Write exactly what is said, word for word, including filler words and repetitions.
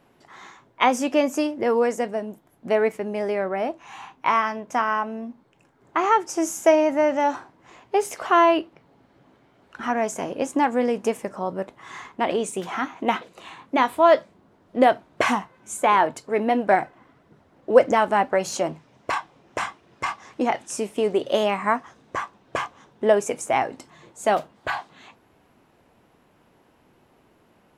As you can see, the words are very familiar, right? And um, I have to say that uh, it's quite, how do I say, it's not really difficult, but not easy, huh? Now, now for the p sound, remember, without vibration, p, p, p, you have to feel the air, huh? P, p, plosive sound. So, p.